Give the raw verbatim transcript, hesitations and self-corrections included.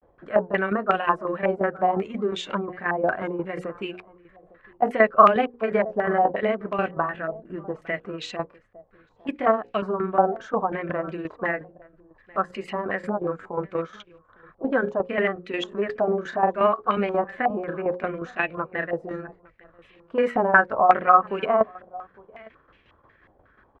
ebben a megalázó helyzetben idős anyukája elé vezetik. Ezek a legkegyetlenebb, legbarbárabb üldöztetések. Hite azonban soha nem rendült meg. Azt hiszem, ez nagyon fontos. Ugyancsak jelentős vértanúsága, amelyet fehér vértanúságnak nevezünk. Készen állt arra, hogy el...